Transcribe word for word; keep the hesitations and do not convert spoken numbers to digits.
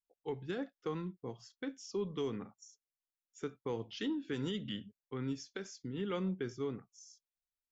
Objekton por speco donas, sed por ĝin venigi oni spesmilon bezonas.